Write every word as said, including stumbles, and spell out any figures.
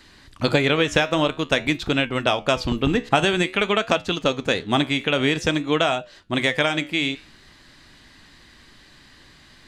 ఒక ఇరవై శాతం వరకు తగ్గించుకునేటువంటి అవకాశం ఉంటుంది. అదేవిధంగా ఇక్కడ కూడా ఖర్చులు తగ్గుతాయి. మనకి ఇక్కడ వేరుశెనగ కూడా మనకి ఎకరానికి